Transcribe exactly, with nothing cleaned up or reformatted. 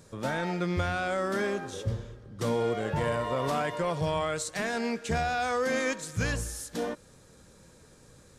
and marriage go together like a horse and carriage. This